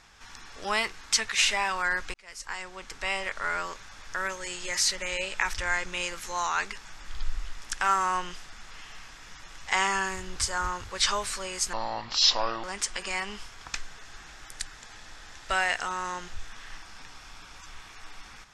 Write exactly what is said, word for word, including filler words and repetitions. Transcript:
went, took a shower because I went to bed early, early yesterday after I made a vlog. Um, and, um, which hopefully is not um, silent again. But, um,